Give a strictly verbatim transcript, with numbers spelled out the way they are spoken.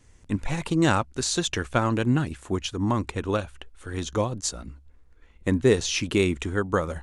In packing up, the sister found a knife which the monk had left for his godson, and this she gave to her brother.